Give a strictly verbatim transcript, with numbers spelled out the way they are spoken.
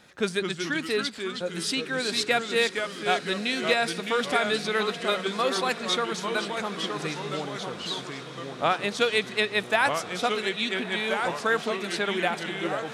Because the, the, the truth is, uh, the seeker, the skeptic, uh, the new guest, the first-time visitor, the, the, the most likely service for them to come to is a morning service. Uh, and so if, if, if that's something that you could do or prayerfully consider, we'd ask you to do that.